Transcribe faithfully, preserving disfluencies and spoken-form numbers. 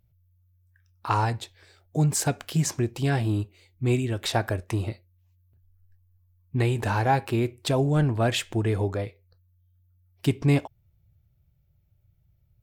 आज उन सब की स्मृतियां ही मेरी रक्षा करती हैं। नई धारा के चौवन वर्ष पूरे हो गए। कितने